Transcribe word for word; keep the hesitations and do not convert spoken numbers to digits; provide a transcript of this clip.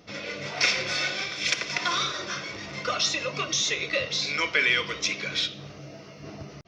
Ah, casi lo consigues. No peleo con chicas.